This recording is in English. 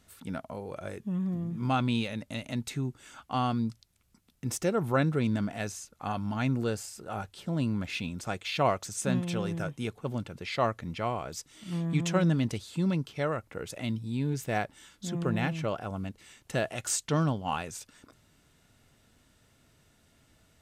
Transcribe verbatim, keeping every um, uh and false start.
you know, uh, mm-hmm. mummy, and, and, and to um, instead of rendering them as uh, mindless uh, killing machines like sharks, essentially mm. the, the equivalent of the shark in Jaws, mm-hmm. you turn them into human characters and use that supernatural mm. element to externalize